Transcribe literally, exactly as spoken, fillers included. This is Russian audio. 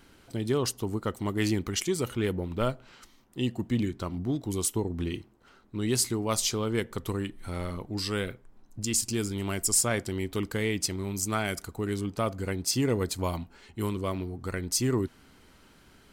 Понятное дело, что вы как в магазин пришли за хлебом, да, и купили там булку за сто рублей. Но если у вас человек, который э, уже десять лет занимается сайтами и только этим, и он знает, какой результат гарантировать вам, и он вам его гарантирует,